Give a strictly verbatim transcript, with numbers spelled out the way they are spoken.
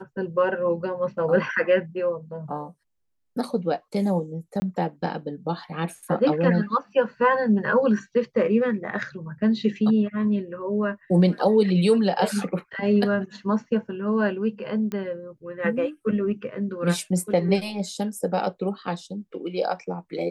راس البر وجمصة اه والحاجات دي والله. اه ناخد وقتنا ونستمتع بقى بالبحر، عارفة بعدين كان أولا. المصيف فعلا من اول الصيف تقريبا لاخره، ما كانش فيه يعني اللي هو ومن أول اليوم ويك اند. لآخره. ايوه مش مصيف اللي هو الويك اند وراجعين مم. كل ويك اند ورايحين مش كل. مستنية الشمس بقى تروح عشان تقولي أطلع بلاد.